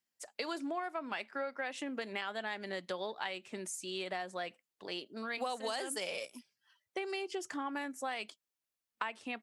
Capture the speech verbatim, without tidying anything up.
it was more of a microaggression, but now that I'm an adult, I can see it as like blatant racism. What was it? They made just comments like, I can't